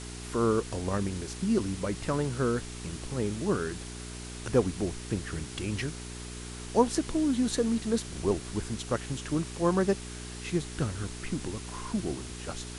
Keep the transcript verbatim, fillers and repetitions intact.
Fur alarming Miss Neely by telling her in plain words that we both think you're in danger. Or suppose you send me to Miss Gwilt with instructions to inform her that she has done her pupil a cruel injustice.